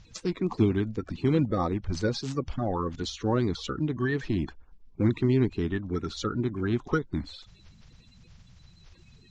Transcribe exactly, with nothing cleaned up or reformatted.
They concluded that the human body possesses the power of destroying a certain degree of heat when communicated with a certain degree of quickness.